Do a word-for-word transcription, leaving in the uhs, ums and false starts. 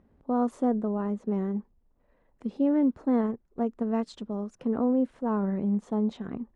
"Well said the wise man. The human plant, like the vegetables, can only flower in sunshine.